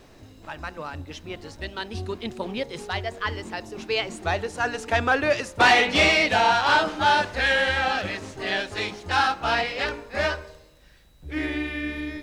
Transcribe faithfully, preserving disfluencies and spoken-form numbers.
Weil man nur ein geschmiertes, wenn man nicht gut informiert ist, weil das alles halb so schwer ist, weil das alles kein Malheur ist, weil jeder Amateur ist, der sich dabei empört.